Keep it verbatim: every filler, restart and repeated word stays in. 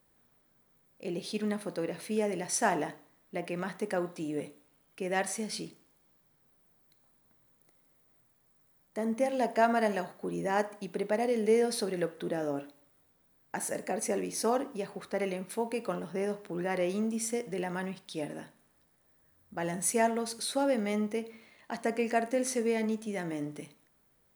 Elegir una fotografía de la sala, la que más te cautive, quedarse allí. Tantear la cámara en la oscuridad y preparar el dedo sobre el obturador. Acercarse al visor y ajustar el enfoque con los dedos pulgar e índice de la mano izquierda. Balancearlos suavemente hasta que el cartel se vea nítidamente.